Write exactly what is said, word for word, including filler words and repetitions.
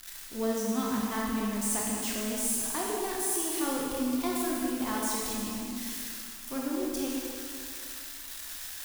was not happy in her second choice, I do not see how it can ever be ascertained, for who would take